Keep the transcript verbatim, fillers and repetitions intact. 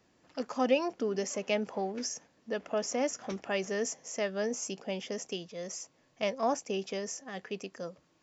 According to the second post, the process comprises seven sequential stages, and all stages are critical.